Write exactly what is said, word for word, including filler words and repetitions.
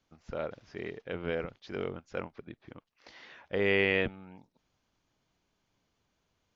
pensare, sì, è vero, ci devo pensare un po' di più. Ehm,